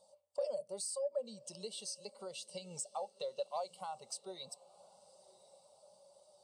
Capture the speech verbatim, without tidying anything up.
Wait a minute, there's so many delicious licorice things out there that I can't experience.